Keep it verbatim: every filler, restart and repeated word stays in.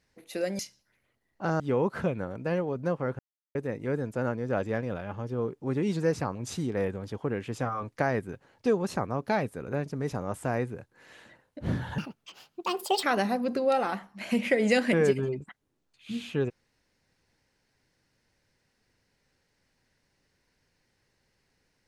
觉得你啊、有可能，但是我那会儿可能有点有点钻到牛角尖里了，然后就我就一直在想容器一类的东西，或者是像盖子。对，我想到盖子了，但是就没想到塞子。但其实差的还不多了，没事儿，已经很接近。对对，是的。